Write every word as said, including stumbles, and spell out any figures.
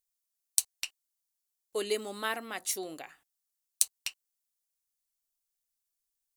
Olemo mar machunga.